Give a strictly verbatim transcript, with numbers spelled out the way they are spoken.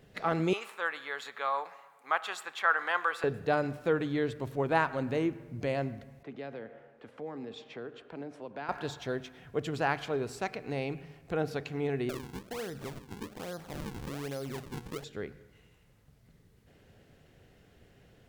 on me thirty years ago, much as the charter members had done thirty years before that when they band together to form this church, Peninsula Baptist Church, which was actually the second name, Peninsula Community. You know, your history.